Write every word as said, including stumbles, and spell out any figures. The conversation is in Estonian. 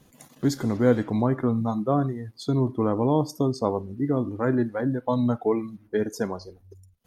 Võistkonnapealiku Michael Nandani sõnul tuleval aastal saavad nad igal rallil välja panna kolm WRC masinat.